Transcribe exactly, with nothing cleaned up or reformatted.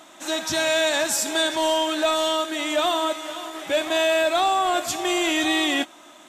که اسم مولا میاد به معراج میری